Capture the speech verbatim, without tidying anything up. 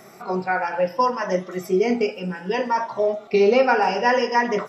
contra la reforma del presidente Emmanuel Macron que eleva la edad legal de